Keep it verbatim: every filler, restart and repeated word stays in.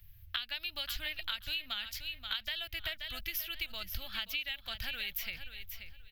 আগামী বছরের আটই মার্চ আদালতে তার প্রতিশ্রুতিবদ্ধ হাজিরার কথা রয়েছে।